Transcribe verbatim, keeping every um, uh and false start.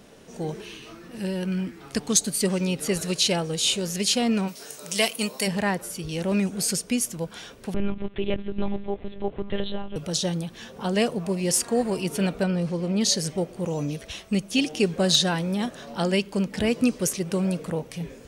Також тут сьогодні це звучало, що, звичайно, для інтеграції ромів у суспільство повинно бути як з одного боку, з боку держави бажання, але обов'язково, і це, напевно, і головніше, з боку ромів. Не тільки бажання, але й конкретні послідовні кроки.